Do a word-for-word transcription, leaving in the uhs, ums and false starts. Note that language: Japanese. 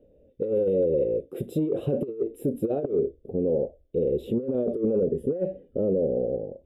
えー、朽ち果てつつあるこの、えー、しめ縄というものですね。あの